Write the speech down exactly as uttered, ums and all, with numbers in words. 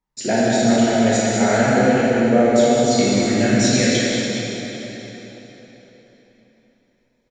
Das Land Nordrhein-Westfalen wird mit Umbau zur Museum finanziert.